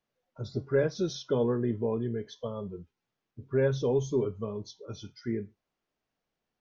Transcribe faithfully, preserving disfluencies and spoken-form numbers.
As the press's scholarly volume expanded, the press also advanced as a trade.